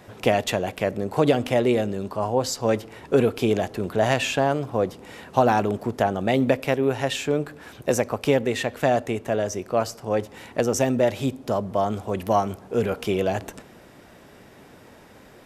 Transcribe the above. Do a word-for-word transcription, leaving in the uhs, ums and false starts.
kell cselekednünk, hogyan kell élnünk ahhoz, hogy örök életünk lehessen, hogy halálunk után a mennybe kerülhessünk. Ezek a kérdések feltételezik azt, hogy ez az ember hitt abban, hogy van örök élet.